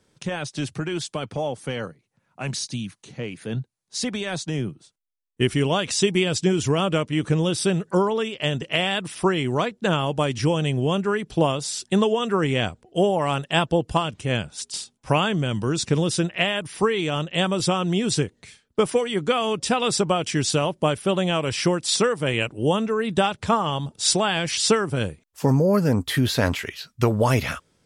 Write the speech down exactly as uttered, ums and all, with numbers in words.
Cast is produced by Paul Ferry. I'm Steve Kathan, C B S News. If you like C B S News Roundup, you can listen early and ad-free right now by joining Wondery Plus in the Wondery app or on Apple Podcasts. Prime members can listen ad-free on Amazon Music. Before you go, tell us about yourself by filling out a short survey at Wondery dot com slash survey. For more than two centuries, the White House